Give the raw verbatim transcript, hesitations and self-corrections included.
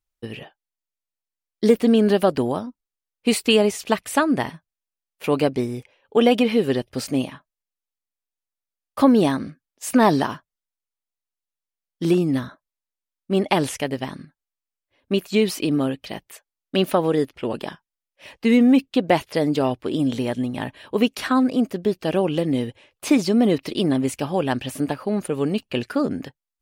Lite mindre vad då? Hysteriskt flaxande? Frågar Bi och lägger huvudet på sned. Kom igen, snälla. Lina, min älskade vän. Mitt ljus i mörkret, min favoritplåga. Du är mycket bättre än jag på inledningar och vi kan inte byta roller nu tio minuter innan vi ska hålla en presentation för vår nyckelkund.